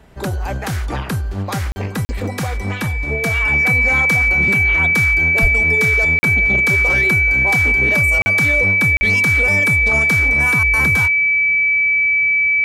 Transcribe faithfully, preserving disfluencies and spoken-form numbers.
Kung anak ka, patay ka magnakuha ng gamon ang hinag. Ganong mo ilang tutay, mapapila sarap yun, because don't